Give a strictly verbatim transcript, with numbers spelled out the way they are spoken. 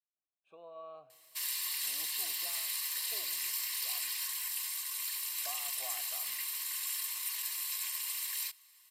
说武术家寇永祥八卦掌